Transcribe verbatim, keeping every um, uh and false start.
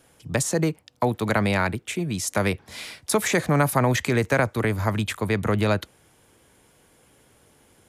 besedy, autogramiády či výstavy. Co všechno na fanoušky literatury v Havlíčkově Brodě let